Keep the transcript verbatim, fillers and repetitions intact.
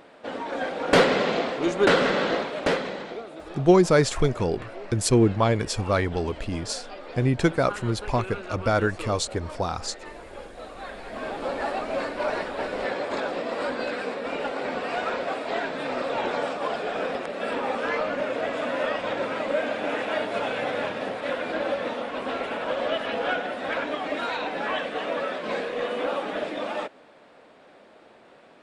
The boy's eyes twinkled, and so would mine at so valuable a piece, and he took out from his pocket a battered cowskin flask.